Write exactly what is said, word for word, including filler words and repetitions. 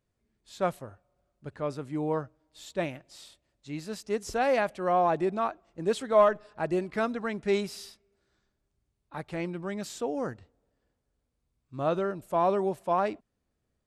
suffer because of your stance. Jesus did say, after all, I did not, in this regard, I didn't come to bring peace. I came to bring a sword. Mother and father will fight.